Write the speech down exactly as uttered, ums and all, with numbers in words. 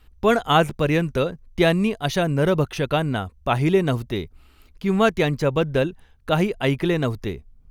पण आजपर्यंत त्यांनी अशा नरभक्षकांना पाहिले नव्हते किंवा त्यांच्याबद्दल काही ऐकले नव्हते.